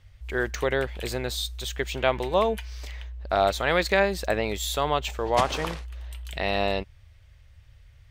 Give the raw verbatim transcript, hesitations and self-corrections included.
Their Twitter is in this description down below. Uh, so anyways, guys, I thank you so much for watching, and